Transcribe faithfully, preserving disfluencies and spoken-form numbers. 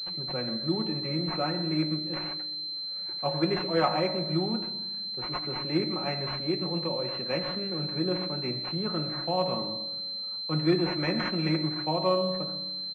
mit seinem Blut, in dem sein Leben ist. Auch will ich euer Eigenblut, das ist das Leben eines jeden unter euch, rächen und will es von den Tieren fordern und will das Menschenleben fordern,